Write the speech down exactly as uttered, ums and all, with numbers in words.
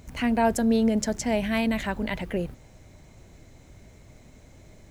ทางเราจะมีเงินชดเชยให้นะคะคุณอัธกฤษ